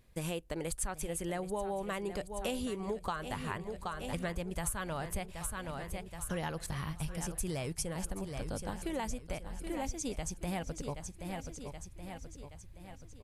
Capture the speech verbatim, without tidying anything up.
se heittäminen, että sä oot siinä silleen, wow, wow, mä en niin ehin mukaan tähän, että mä en tiedä mitä sanoa, että se, se oli aluksi vähän ehkä sit silleen yksinäistä, mutta tota, kyllä, sitten, kyllä se siitä sitten helpotti koko.